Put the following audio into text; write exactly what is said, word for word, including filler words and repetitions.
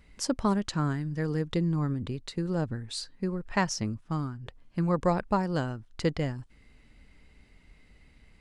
Once upon a time there lived in Normandy two lovers who were passing fond, and were brought by love to death.